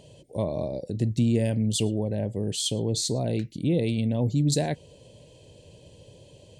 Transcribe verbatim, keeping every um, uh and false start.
uh, the D Ms or whatever. So it's like, yeah, you know, he was act